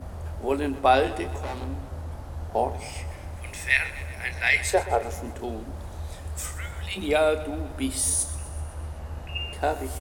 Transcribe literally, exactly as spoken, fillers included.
wollen balde kommen, horch und fern ein leiser Harfenton. Frühling, ja du bist,